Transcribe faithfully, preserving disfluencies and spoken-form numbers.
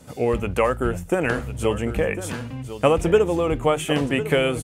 or the darker, thinner Zildjian case? Now that's a bit of a loaded question because